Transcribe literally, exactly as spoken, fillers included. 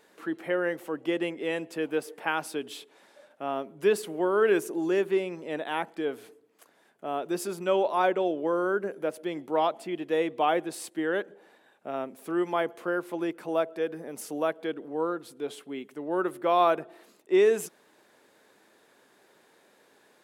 preparing for getting into this passage. Uh, this word is living and active. Uh, this is no idle word that's being brought to you today by the Spirit um, through my prayerfully collected and selected words this week. The Word of God is